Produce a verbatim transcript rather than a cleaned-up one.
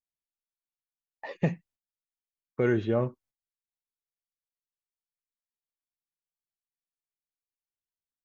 Corujão.